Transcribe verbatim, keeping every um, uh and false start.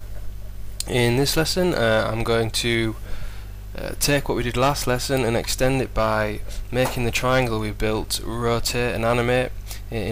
In this lesson uh, I'm going to uh, take what we did last lesson and extend it by making the triangle we built rotate and animate in